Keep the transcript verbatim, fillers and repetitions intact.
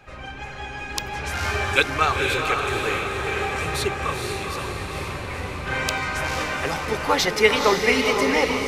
Dunmar nous a capturés. On ne sait pas où ils sont. Alors pourquoi j'atterris dans le pays des ténèbres?